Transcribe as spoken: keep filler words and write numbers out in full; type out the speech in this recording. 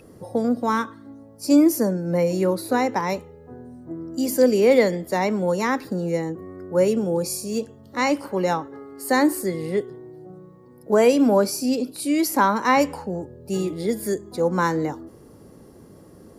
红花，精神没有衰败。以色列人在摩押平原为摩西哀哭了三十日，为摩西沮丧哀哭的日子就满了。